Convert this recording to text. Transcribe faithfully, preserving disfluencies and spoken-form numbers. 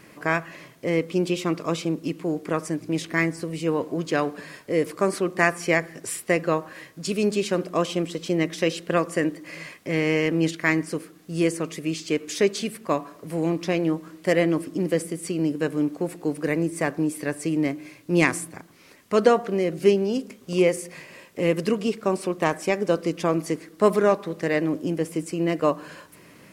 pięćdziesiąt osiem i pół procent mieszkańców wzięło udział w konsultacjach, z tego dziewięćdziesiąt osiem przecinek sześć procent mieszkańców jest oczywiście przeciwko włączeniu terenów inwestycyjnych we Wątkówku w granice administracyjne miasta. Podobny wynik jest w drugich konsultacjach dotyczących powrotu terenu inwestycyjnego